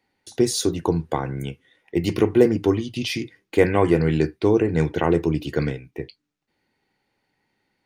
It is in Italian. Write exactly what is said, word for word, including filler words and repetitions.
spesso di compagni e di problemi politici che annoiano il lettore neutrale politicamente.